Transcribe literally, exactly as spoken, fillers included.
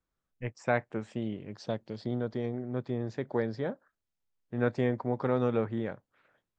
Exacto, sí, exacto, sí, no tienen, no tienen secuencia y no tienen como cronología.